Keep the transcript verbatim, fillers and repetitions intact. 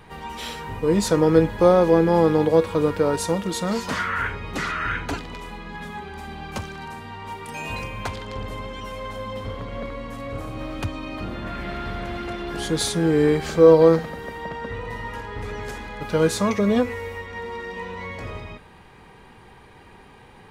Oui, ça m'emmène pas vraiment à un endroit très intéressant, tout ça. Ceci est fort intéressant, je dois dire.